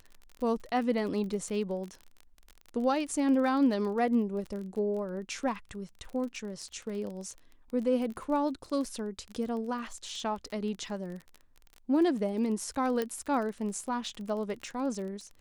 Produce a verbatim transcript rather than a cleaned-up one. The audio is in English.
both evidently disabled. The white sand around them reddened with their gore or tracked with torturous trails, where they had crawled closer to get a last shot at each other. One of them, in scarlet scarf and slashed velvet trousers,